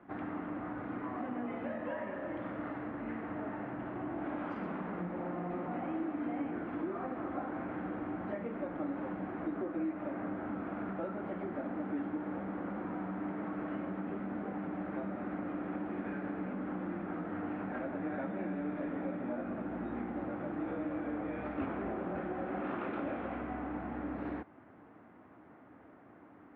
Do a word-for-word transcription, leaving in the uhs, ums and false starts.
check कर इसको delete कर थोड़ा सा चेक कर फेसबुक